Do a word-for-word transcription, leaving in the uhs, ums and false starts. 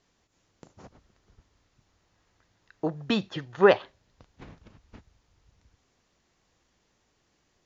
убить в